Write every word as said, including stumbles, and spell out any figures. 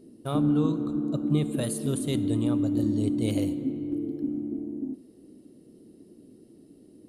आप लोग अपने फैसलों से दुनिया बदल देते हैं।